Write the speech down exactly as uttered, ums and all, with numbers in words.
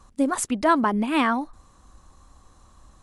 They must be done by now.